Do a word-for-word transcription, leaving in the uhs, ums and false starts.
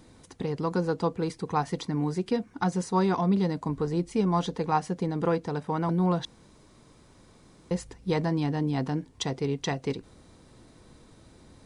predloga za top listu klasične muzike, a za svoje omiljene kompozicije možete glasati na broj telefona nula šest jedan jedan jedan četiri četiri.